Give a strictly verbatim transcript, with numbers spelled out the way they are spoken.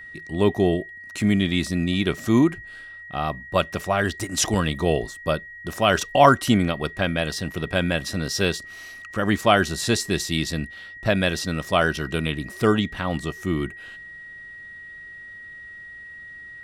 local communities in need of food, uh, but the Flyers didn't score any goals. But the Flyers are teaming up with Penn Medicine for the Penn Medicine Assist. For every Flyers assist this season, Penn Medicine and the Flyers are donating thirty pounds of food